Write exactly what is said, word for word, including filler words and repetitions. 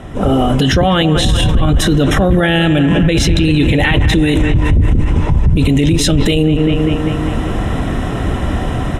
uh, the drawings onto the program, and basically you can add to it. You can delete something.